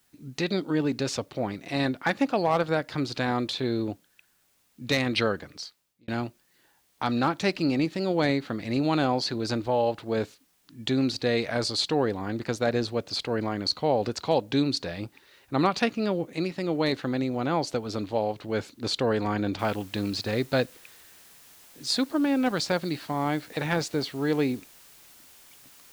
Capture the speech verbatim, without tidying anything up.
didn't really disappoint. And I think a lot of that comes down to Dan Jurgens. You know, I'm not taking anything away from anyone else who was involved with Doomsday as a storyline, because that is what the storyline is called. It's called Doomsday. And I'm not taking a- anything away from anyone else that was involved with the storyline entitled Doomsday, but Superman number seventy-five, it has this really